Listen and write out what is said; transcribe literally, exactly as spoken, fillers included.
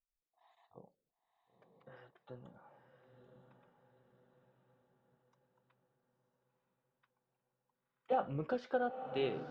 そう。えーっとね。いや、昔からあって、